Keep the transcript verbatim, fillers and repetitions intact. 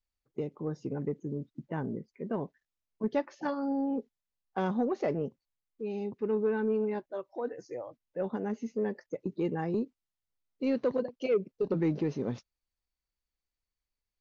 で講師が別にいたんですけど、お客さん、あ保護者に、えー、プログラミングやったらこうですよってお話ししなくちゃいけないっていうところだけちょっと勉強しました。